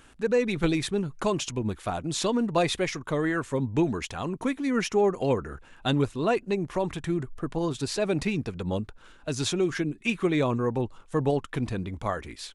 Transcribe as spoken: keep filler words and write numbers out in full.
The baby policeman, Constable McFadden, summoned by special courier from Boomerstown, quickly restored order and with lightning promptitude proposed the seventeenth of the month as a solution equally honourable for both contending parties.